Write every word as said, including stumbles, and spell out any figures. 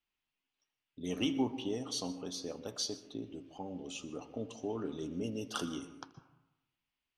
Les Ribeaupierre s'empressèrent d'accepter de prendre sous leur contrôle les Ménétrier.